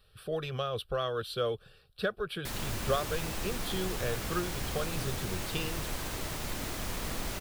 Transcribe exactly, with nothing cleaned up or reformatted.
forty miles per hour. So temperatures keep dropping into and through the twenties, into the teens.